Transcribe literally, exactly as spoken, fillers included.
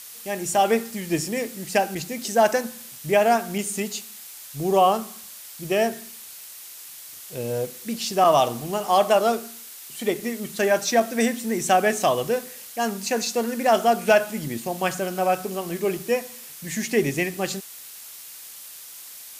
Yani isabet yüzdesini yükseltmişti ki zaten bir ara Misic, Burak'ın bir de e, bir kişi daha vardı. Bunlar arda arda sürekli üç sayı atışı yaptı ve hepsinde isabet sağladı. Yani dış atışlarını biraz daha düzeltti gibi. Son maçlarına baktığımız zaman Euroleague'de düşüşteydi. Zenit maçın